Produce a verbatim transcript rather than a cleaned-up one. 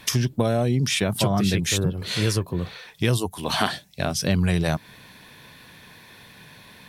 çocuk bayağı iyiymiş ya falan demiştim. Çok teşekkür ederim. Yaz okulu. Yaz okulu. Heh, yaz Emre ile yap.